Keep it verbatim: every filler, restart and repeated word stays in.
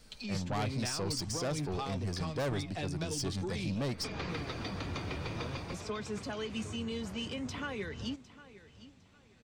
and why he's so successful in his endeavors because of the decisions that he makes. Sources tell A B C News the entire East